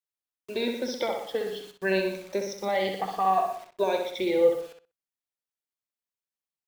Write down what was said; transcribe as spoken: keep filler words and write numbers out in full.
Luther's doctor's ring displayed a heart-like shield.